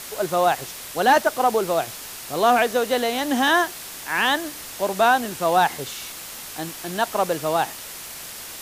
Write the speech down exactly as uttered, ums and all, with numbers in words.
الفواحش ولا تقربوا الفواحش. فالله عز وجل ينهى عن قربان الفواحش، أن نقرب الفواحش.